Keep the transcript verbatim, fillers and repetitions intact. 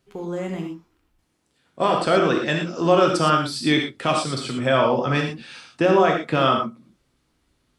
learning. Oh, totally. And a lot of the times, your customers from hell, I mean, they're like, um,